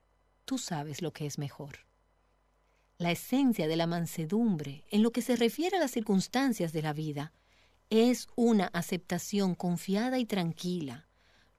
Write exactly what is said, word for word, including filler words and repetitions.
Tú sabes lo que es mejor. La esencia de la mansedumbre, en lo que se refiere a las circunstancias de la vida, es una aceptación confiada y tranquila,